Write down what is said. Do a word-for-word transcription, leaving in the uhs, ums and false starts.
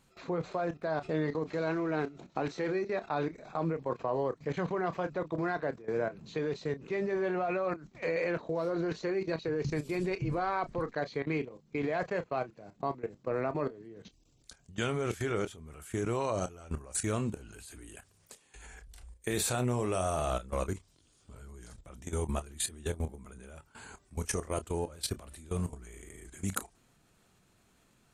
Fue falta en el que le anulan al Sevilla, al hombre, por favor, eso fue una falta como una catedral. Se desentiende del balón eh, el jugador del Sevilla, se desentiende y va por Casemiro y le hace falta, hombre, por el amor de Dios. Yo no me refiero a eso, me refiero a la anulación del de Sevilla. Esa no la, no la vi. El partido Madrid-Sevilla, como comprenderá, mucho rato a ese partido no le dedico.